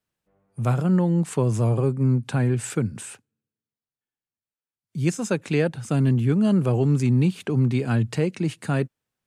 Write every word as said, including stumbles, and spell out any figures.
Warnung vor Sorgen Teil fünf. Jesus erklärt seinen Jüngern, warum sie nicht um die Alltäglichkeit